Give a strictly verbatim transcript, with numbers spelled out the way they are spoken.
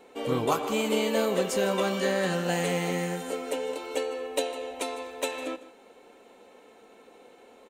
We're walking in a winter wonderland.